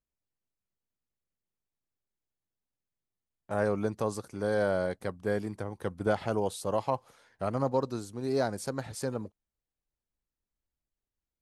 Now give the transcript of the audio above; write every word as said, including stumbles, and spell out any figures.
ايوه، اللي انت قصدك اللي هي كبدايه، اللي انت فاهم كانت بدايه حلوه الصراحه. يعني انا برضه زميلي ايه، يعني سامح حسين لما